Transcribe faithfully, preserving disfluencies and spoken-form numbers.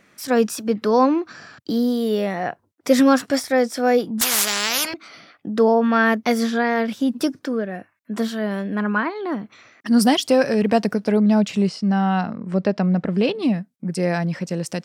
строить себе дом, и ты же можешь построить свой дизайн дома. Это же архитектура. Это же нормально. Ну, знаешь, те ребята, которые у меня учились на вот этом направлении, где они хотели стать